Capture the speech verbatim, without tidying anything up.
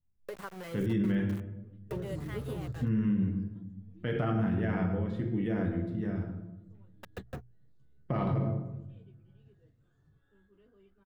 ไปทำอะไรเคยได้ยินไหมเดินห้าแยกอะอืมไปตามหายาเพราะว่าชิบูย่าอยู่ที่ยาเปล่าครับ